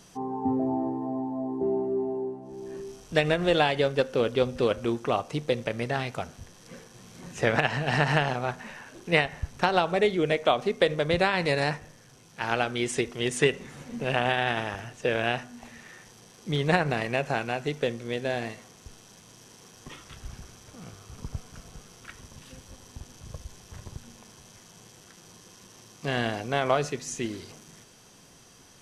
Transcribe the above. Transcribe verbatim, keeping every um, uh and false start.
ดังนั้นเวลาโยมจะตรวจโยมตรวจดูกรอบที่เป็นไปไม่ได้ก่อนใช่ไหมว่าเนี่ยถ้าเราไม่ได้อยู่ในกรอบที่เป็นไปไม่ได้เนี่ยนะเอาเรามีสิทธิ์มีสิทธิ์ใช่ไหมมีหน้าไหนนะฐานะที่เป็นไปไม่ได้หน้าร้อยสิบสี่